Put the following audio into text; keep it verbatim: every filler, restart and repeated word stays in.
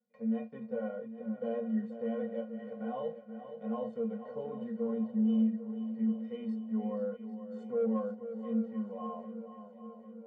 connected to embed your static F T M L, and also the code you're going to need to paste your store into um,